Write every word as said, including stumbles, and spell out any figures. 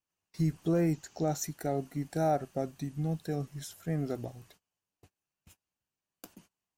He played classical guitar but did not tell his friends about it.